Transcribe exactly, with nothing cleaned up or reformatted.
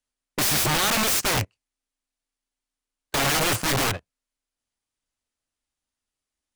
This is not a mistake. Don't ever forget it.